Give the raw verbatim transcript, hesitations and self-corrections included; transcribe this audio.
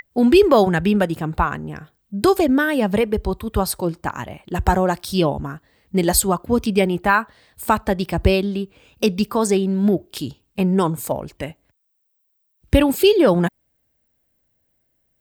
Un bimbo o una bimba di campagna dove mai avrebbe potuto ascoltare la parola chioma nella sua quotidianità fatta di capelli e di cose in mucchi e non folte? Per un figlio o una